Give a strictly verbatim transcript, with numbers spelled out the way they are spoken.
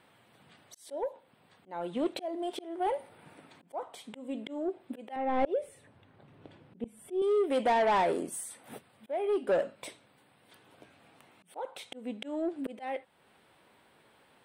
So, now you tell me, children, what do we do with our eyes? We see with our eyes. Very good. What do we do with our